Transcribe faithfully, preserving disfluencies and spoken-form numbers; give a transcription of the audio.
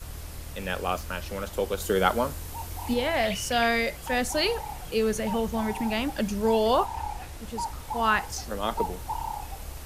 in that last match. You want to talk us through that one? Yeah, so firstly, it was a Hawthorn-Richmond game, a draw, which is quite... remarkable.